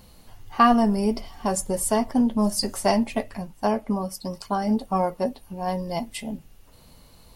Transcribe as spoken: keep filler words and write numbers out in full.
Halimede has the second most eccentric and third most inclined orbit around Neptune.